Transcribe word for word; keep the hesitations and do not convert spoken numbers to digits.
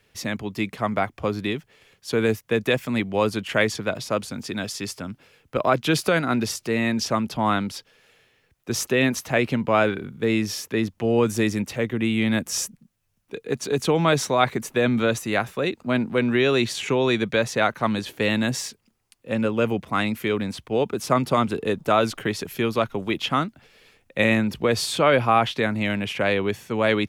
sample did come back positive. So there, there definitely was a trace of that substance in her system. But I just don't understand sometimes the stance taken by these these boards, these integrity units. It's it's almost like it's them versus the athlete, when when really surely the best outcome is fairness and a level playing field in sport. But sometimes it, it does, Chris. It feels like a witch hunt. And we're so harsh down here in Australia with the way we